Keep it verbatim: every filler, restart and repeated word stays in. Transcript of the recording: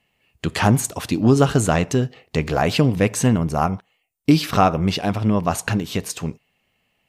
Du kannst auf die Ursache-Seite der Gleichung wechseln und sagen, ich frage mich einfach nur, was kann ich jetzt tun?